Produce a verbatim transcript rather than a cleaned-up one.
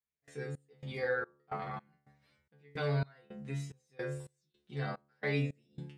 If you're um, if you're feeling like this is just, you know, crazy,